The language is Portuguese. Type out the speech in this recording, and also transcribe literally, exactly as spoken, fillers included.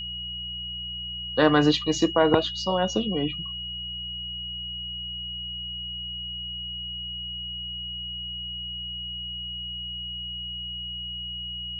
É, mas as principais acho que são essas mesmo.